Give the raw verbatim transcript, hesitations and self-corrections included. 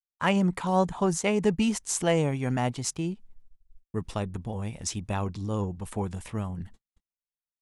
"I am called Jose the Beast Slayer, your majesty," replied the boy as he bowed low before the throne.